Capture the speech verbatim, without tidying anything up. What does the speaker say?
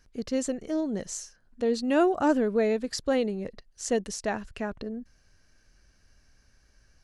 "It is an illness. There's no other way of explaining it," said the staff captain.